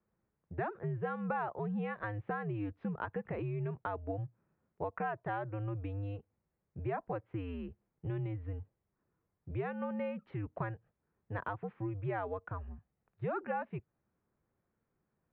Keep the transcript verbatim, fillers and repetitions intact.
Dam ndzɛmba a ohia ansa na yetum akeka eyinom abom wɔ krataa do no bi nye bea pɔtsee no ne dzin. Bea no n'ekyir kwan na afofor bi a wɔka ho. Geography